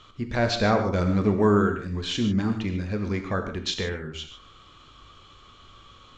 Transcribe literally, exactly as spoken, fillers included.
He passed out without another word and was soon mounting the heavily carpeted stairs.